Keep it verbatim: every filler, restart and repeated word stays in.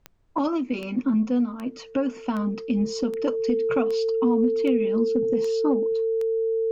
Olivine and dunite, both found in subducted crust, are materials of this sort.